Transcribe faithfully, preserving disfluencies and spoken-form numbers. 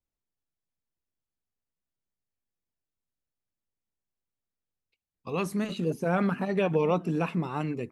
خلاص ماشي، بس اهم حاجه بهارات اللحمه عندك